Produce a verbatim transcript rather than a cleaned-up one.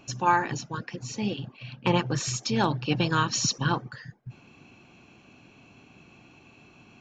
as far as one could see, and it was still giving off smoke.